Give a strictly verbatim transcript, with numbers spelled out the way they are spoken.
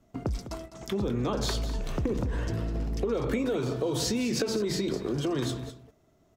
Those are nuts. What are peanuts? Oh, seeds, sesame seed joints.